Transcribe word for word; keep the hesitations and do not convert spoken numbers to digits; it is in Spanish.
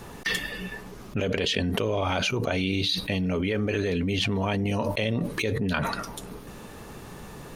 Representó a su país en noviembre del mismo año en Vietnam.